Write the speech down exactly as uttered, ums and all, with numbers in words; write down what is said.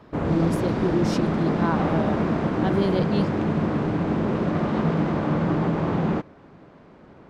non si è più riusciti a eh, avere il